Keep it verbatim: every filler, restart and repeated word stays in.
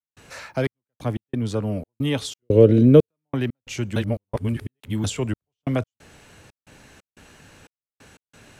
Avec notre invité, nous allons revenir sur notamment les matchs du bien sûr du prochain match.